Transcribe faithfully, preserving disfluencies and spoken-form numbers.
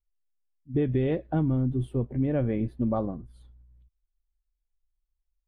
Bebê amando sua primeira vez no balanço.